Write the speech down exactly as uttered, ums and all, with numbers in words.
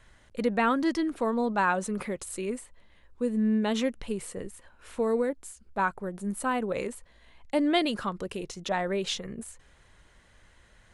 It abounded in formal bows and courtesies, with measured paces, forwards, backwards, and sideways, and many complicated gyrations.